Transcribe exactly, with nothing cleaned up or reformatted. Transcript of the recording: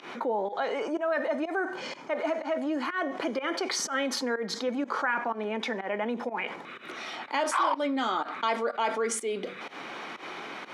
cool. Uh, you know, have, have you ever, have, have, have you had pedantic science nerds give you crap on the internet at any point? Absolutely not. I've, re- I've received